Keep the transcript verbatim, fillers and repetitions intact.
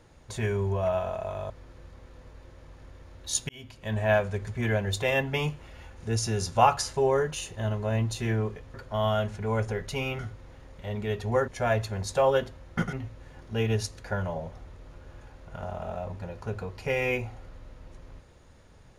to uh, speak and have the computer understand me. This is VoxForge, and I'm going to work on Fedora thirteen and get it to work. Try to install it. Latest kernel. Uh, I'm going to click OK.